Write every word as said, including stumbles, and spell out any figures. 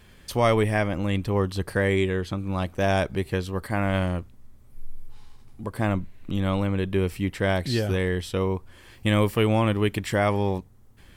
That's why we haven't leaned towards a crate or something like that, because we're kind of we're kind of you know limited to a few tracks yeah. there. So you know if we wanted, we could travel